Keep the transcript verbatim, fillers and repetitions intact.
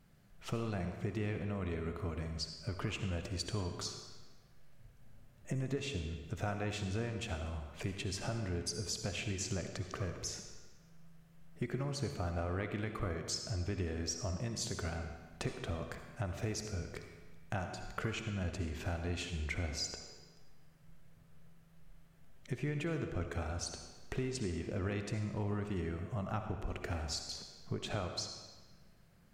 full-length video and audio recordings of Krishnamurti's talks. In addition, the Foundation's own channel features hundreds of specially selected clips. You can also find our regular quotes and videos on Instagram, TikTok and Facebook at Krishnamurti Foundation Trust. If you enjoy the podcast, please leave a rating or review on Apple Podcasts, which helps.